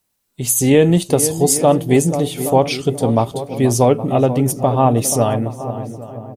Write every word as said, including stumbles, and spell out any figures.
Ich sehe nicht, dass Russland wesentliche Fortschritte macht, wir sollten allerdings beharrlich sein.